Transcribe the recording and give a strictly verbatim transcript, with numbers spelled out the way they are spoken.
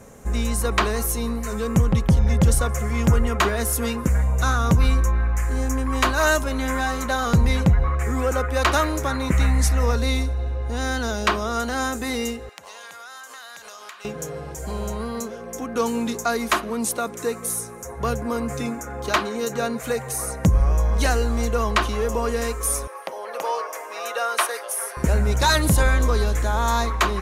These a blessing, and you know the kill just a pre when your breast swing. Ah we, you make me love when you ride on me. Roll up your tongue, funny things slowly, and I wanna be. Mm. Put down the iPhone, stop text. Bad man thing, Canadian flex. Girl, me don't care about your ex. Only about weed and sex. Girl, me concerned about your tight.